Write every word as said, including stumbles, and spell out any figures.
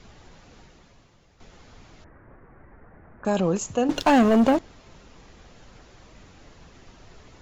Король Стент-Айленда.